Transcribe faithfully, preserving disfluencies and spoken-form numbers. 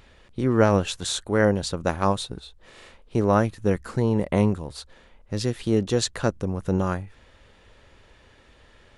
He relished the squareness of the houses. He liked their clean angles, as if he had just cut them with a knife.